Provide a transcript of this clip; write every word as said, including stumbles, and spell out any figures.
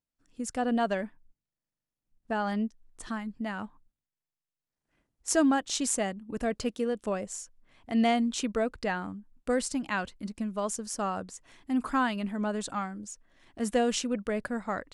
He's got another Valentine now. So much she said with articulate voice, and then she broke down, bursting out into convulsive sobs and crying in her mother's arms, as though she would break her heart.